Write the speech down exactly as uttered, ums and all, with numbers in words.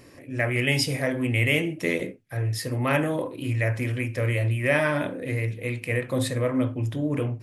La violencia es algo inherente al ser humano y la territorialidad, el, el querer conservar una cultura, un